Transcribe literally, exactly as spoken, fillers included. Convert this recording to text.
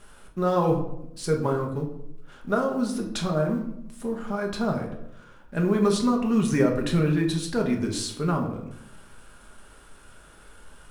"Now," said my uncle, "now is the time for high tide, and we must not lose the opportunity to study this phenomenon."